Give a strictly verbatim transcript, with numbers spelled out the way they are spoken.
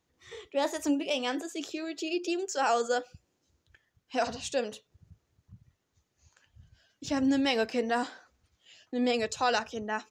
Du hast ja zum Glück ein ganzes Security-Team zu Hause. Ja, das stimmt. Ich habe eine Menge Kinder. Eine Menge toller Kinder.